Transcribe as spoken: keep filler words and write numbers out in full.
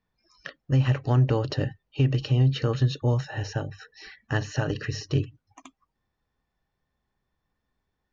They had one daughter, who became a children's author herself, as Sally Christie.